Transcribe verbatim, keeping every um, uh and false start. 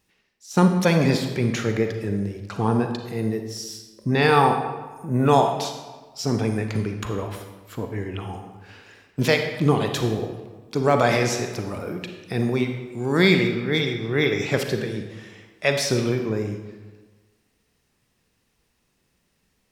Something has been triggered in the climate, and it's now not something that can be put off for very long. In fact, not at all. The rubber has hit the road, and we really, really, really have to be absolutely